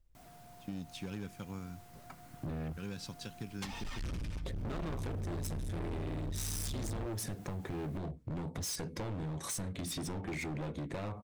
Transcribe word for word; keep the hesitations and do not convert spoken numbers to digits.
Tu, tu arrives à faire... Euh, tu arrives à sortir quelque chose? Non, non, en fait, ça fait six ans ou sept ans que... Bon, non pas sept ans, mais entre cinq et six ans que je joue de la guitare.